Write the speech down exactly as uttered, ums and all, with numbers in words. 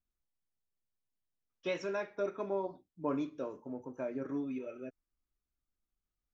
Que es un actor como bonito, como con cabello rubio, algo así.